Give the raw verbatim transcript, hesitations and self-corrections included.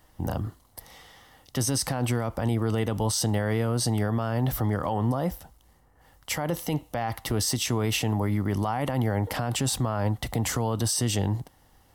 them. Does this conjure up any relatable scenarios in your mind from your own life? Try to think back to a situation where you relied on your unconscious mind to control a decision